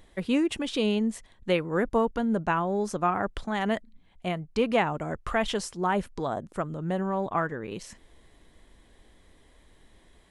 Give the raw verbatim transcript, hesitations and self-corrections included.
They're huge machines. They rip open the bowels of our planet and dig out our precious lifeblood from the mineral arteries.